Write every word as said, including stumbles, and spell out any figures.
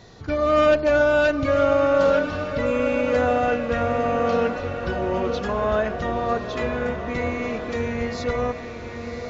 God unknown, He alone calls my heart to be His own.